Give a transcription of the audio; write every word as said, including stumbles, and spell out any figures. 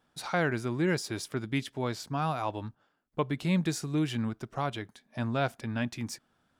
was hired as a lyricist for the Beach Boys' Smile album, but became disillusioned with the project and left in nineteen sixty.